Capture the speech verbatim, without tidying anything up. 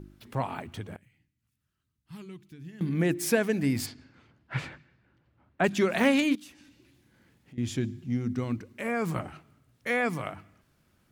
pride today. I looked at him, mid-seventies. At your age? He said, you don't ever, ever